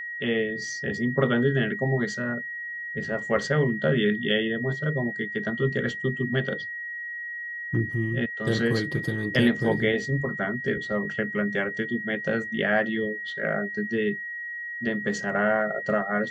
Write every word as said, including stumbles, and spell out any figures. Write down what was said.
es, es importante tener como esa, esa fuerza de voluntad y, y ahí demuestra como que, que tanto quieres tú tus metas. Ujú. Tal cual, Entonces, totalmente el de acuerdo. enfoque es importante, o sea, replantearte tus metas diario, o sea, antes de, de empezar a, a trabajar